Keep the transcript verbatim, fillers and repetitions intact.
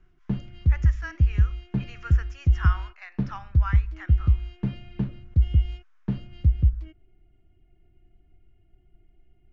Patterson Hill, University Town and Tong Wai Temple.